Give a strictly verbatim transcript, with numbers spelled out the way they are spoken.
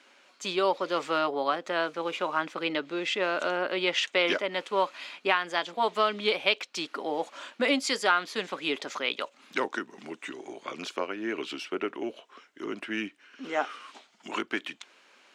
tien jaar daarvoor, daar werd ik ook voor in de bus uh, gespeeld. Ja. En het was, ja, en dat was wel meer hectiek ook. Maar insgesamt zijn we heel tevreden. Ja, okay, man moet ja auch ganz variieren, sonst wird das auch irgendwie ja. repetitiv.